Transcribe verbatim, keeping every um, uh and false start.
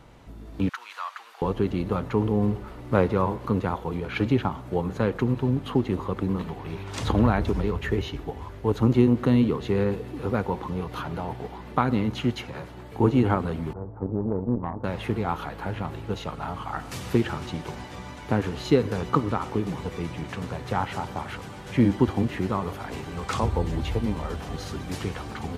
你注意到中国最近一段中东外交更加活跃，实际上我们在中东促进和平的努力从来就没有缺席过。我曾经跟有些外国朋友谈到过，八年之前国际上的舆论曾经为溺亡在叙利亚海滩上的一个小男孩非常激动，但是现在更大规模的悲剧正在加沙发生。据不同渠道的反映，有超过五千名儿童死于这场冲突。